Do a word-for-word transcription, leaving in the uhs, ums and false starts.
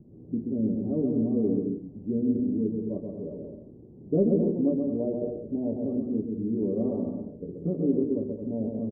became Howard Murray, James Wood Bucktail. Doesn't look much like a small sunfish to you or I, but it certainly looks like a small